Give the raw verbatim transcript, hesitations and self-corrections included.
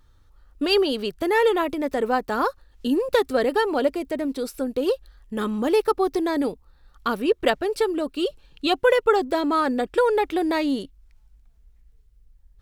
మేం ఈ విత్తనాలు నాటిన తర్వాత ఇంత త్వరగా మొలకెత్తడం చూస్తుంటే నమ్మలేకపోతున్నాను. అవి ప్రపంచంలోకి ఎప్పుడెప్పుడొద్దామా అన్నట్లు ఉన్నట్లున్నాయి!